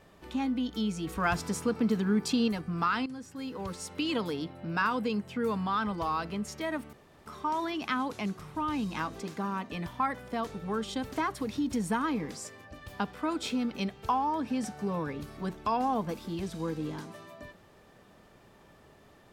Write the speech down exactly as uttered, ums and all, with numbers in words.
It can be easy for us to slip into the routine of mindlessly or speedily mouthing through a monologue instead of calling out and crying out to God in heartfelt worship. That's what He desires. Approach Him in all His glory with all that He is worthy of.